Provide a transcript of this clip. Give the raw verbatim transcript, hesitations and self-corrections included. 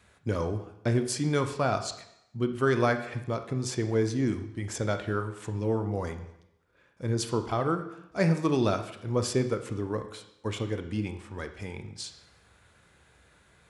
No, I have seen no flask, but very like have not come the same way as you, being sent out here from Lower Moyne. And as for powder, I have little left, and must save that for the rooks, or shall get a beating for my pains.